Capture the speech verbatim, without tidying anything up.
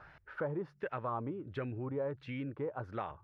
فہرست عوامی جمہوریۂ چین کے اضلاع